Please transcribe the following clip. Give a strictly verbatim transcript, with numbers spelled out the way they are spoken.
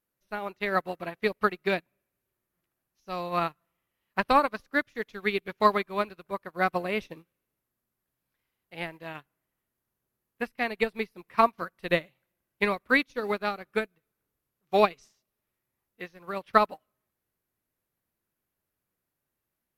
sound terrible, but I feel pretty good. So uh, I thought of a scripture to read before we go into the book of Revelation. And uh, this kind of gives me some comfort today. You know, a preacher without a good voice is in real trouble.